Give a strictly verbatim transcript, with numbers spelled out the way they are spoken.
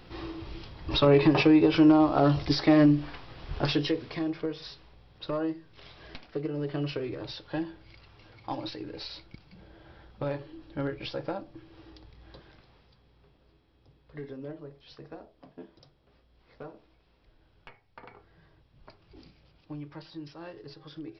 Sorry, I can't show you guys right now. Uh, this can, I should check the can first. Sorry. If I get another can, I'll show you guys. Okay. I want to save this. Okay. Remember, just like that. Put it in there, like just like that. Okay. Like that. When you press it inside, it's supposed to make